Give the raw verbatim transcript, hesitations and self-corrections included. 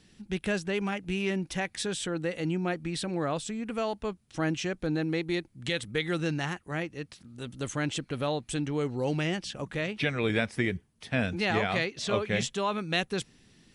because they might be in Texas or they, and you might be somewhere else. So you develop a friendship, and then maybe it gets bigger than that, right? It's the, the friendship develops into a romance, okay? Generally, that's the intent. Yeah, yeah. okay. So okay. you still haven't met this